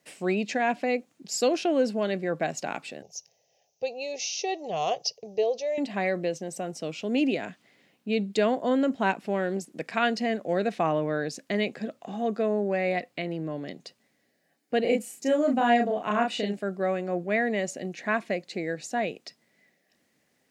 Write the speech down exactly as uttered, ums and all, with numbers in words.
free traffic, social is one of your best options. But you should not build your entire business on social media. You don't own the platforms, the content, or the followers, and it could all go away at any moment. But it's still a viable option for growing awareness and traffic to your site.